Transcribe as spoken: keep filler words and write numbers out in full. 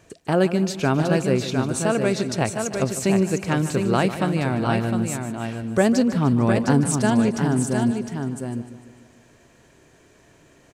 Elegant dramatisation of the celebrated text of Synge's account of life on the Aran Islands. Brendan Conroy and Stanley Townsend.